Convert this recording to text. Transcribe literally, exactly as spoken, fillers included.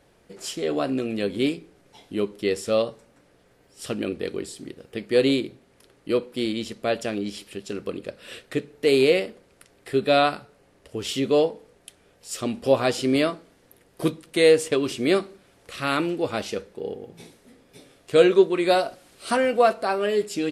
지혜와 능력이 욥기에서 설명되고 있습니다. 특별히 욥기 이십팔 장 이십칠 절을 보니까 그때에 그가 보시고 선포하시며 굳게 세우시며 탐구하셨고, 결국 우리가 하늘과 땅을 지으신